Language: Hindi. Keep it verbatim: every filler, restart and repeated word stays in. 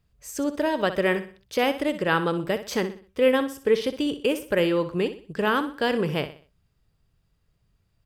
सूत्रावतरण चैत्र ग्रामं गच्छन् तृणं स्पृशति इस प्रयोग में ग्राम कर्म है।